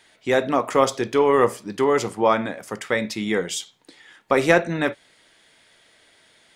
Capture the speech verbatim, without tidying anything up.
He had not crossed the door of the doors of one for twenty years. But he hadn't